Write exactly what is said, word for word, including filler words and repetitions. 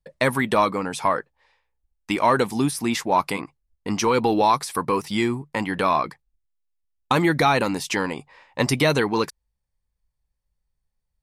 every dog owner's heart. The art of loose leash walking, enjoyable walks for both you and your dog. I'm your guide on this journey, and together we'll